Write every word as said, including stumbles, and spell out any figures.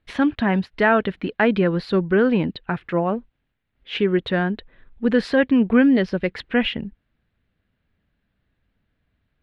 sometimes doubt if the idea was so brilliant, after all," she returned, with a certain grimness of expression.